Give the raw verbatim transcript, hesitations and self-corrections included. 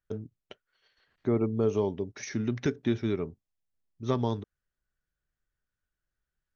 Görünmez oldum, küçüldüm, tık diye söylüyorum. Zamanında